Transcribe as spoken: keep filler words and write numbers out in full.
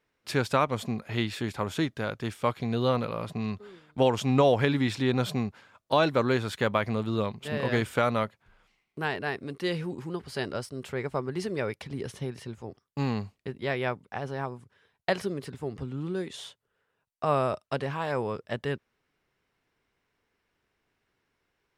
til at starte med sådan, hey, seriøst, har du set det her? Det er fucking nederen, eller sådan, mm. hvor du sådan når heldigvis lige ender sådan, og alt hvad du læser, skal jeg bare ikke noget videre om. Sådan, ja, ja. Okay, fair nok. Nej, nej, men det er hundrede procent også en trigger for mig, ligesom jeg jo ikke kan lide at tale i telefon. Mm. Jeg, jeg, altså, jeg har altid min telefon på lydløs, og, og det har jeg jo af den